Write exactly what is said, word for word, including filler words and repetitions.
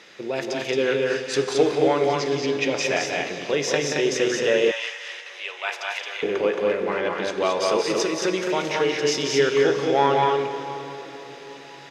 The lefty hitter, so Colt Warren wants to do just that. He can play second base every day. Be a lefty hitter, play player lineup as well. So it's a pretty fun trade to see here. Colt Warren